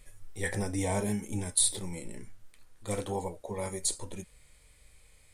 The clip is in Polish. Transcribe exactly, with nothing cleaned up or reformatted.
Jak nad jarem i nad strumieniem gardłował kulawiec pod